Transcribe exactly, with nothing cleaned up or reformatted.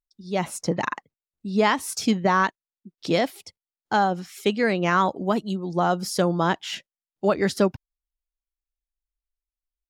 yes to that. Yes to that gift of figuring out what you love so much, what you're so